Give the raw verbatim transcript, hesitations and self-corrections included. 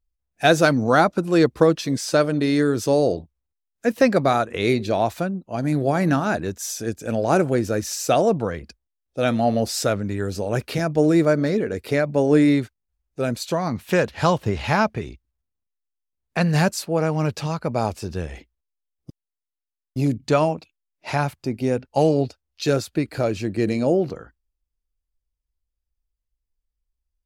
As I'm rapidly approaching seventy years old, I think about age often. I mean, why not? It's, it's in a lot of ways, I celebrate that I'm almost seventy years old. I can't believe I made it. I can't believe that I'm strong, fit, healthy, happy. And that's what I want to talk about today. You don't have to get old just because you're getting older.